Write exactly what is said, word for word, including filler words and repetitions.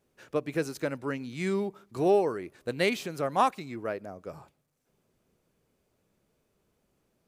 but because it's going to bring you glory. The nations are mocking you right now, God.